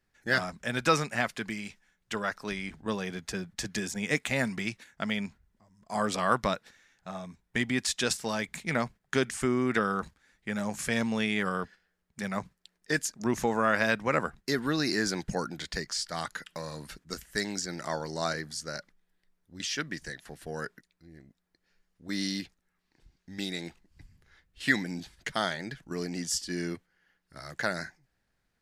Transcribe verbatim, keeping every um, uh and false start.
Yeah. Um, and it doesn't have to be directly related to, to Disney. It can be. I mean, ours are, but um, maybe it's just like, you know, good food or, you know, family or, you know, it's roof over our head, whatever. It really is important to take stock of the things in our lives that we should be thankful for. We, meaning humankind, really needs to uh, kind of